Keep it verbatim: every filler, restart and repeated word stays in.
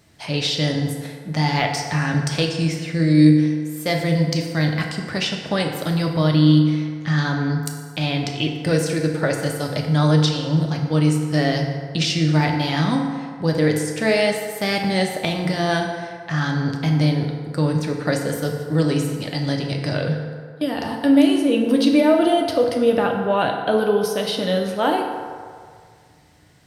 that um, take you through seven different acupressure points on your body, um, and it goes through the process of acknowledging like what is the issue right now, whether it's stress, sadness, anger, um, and then going through a process of releasing it and letting it go. Yeah, amazing. Would you be able to talk to me about what a little session is like?